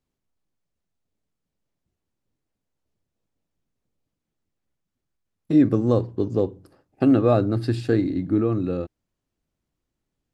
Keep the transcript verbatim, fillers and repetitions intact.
اي بالضبط بالضبط. حنا بعد نفس الشيء يقولون